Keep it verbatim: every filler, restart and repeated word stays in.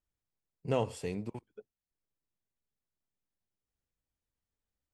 Não, sem dúvida.